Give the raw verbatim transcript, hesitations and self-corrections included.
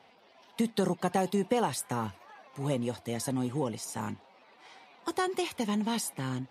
Tyttörukka täytyy pelastaa, puheenjohtaja sanoi huolissaan. Otan tehtävän vastaan,